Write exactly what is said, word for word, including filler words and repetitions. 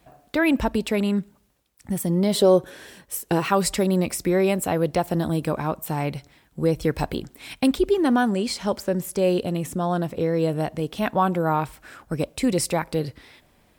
during puppy training, this initial uh, house training experience, I would definitely go outside with your puppy. And keeping them on leash helps them stay in a small enough area that they can't wander off or get too distracted